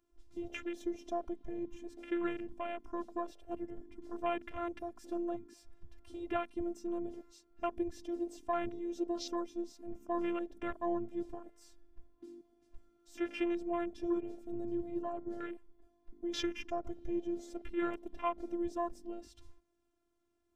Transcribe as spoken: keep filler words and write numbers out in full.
Each research topic page is curated by a ProQuest editor to provide context and links to key documents and images, helping students find usable sources and formulate their own viewpoints. Searching is more intuitive in the new e-library. Research topic pages appear at the top of the results list.